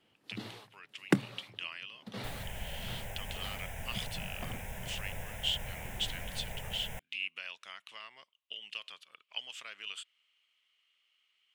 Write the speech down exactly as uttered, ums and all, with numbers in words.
de corporate remoting dialogue. Dat waren acht uh, frameworks en standard setters die bij elkaar kwamen, omdat dat allemaal vrijwillig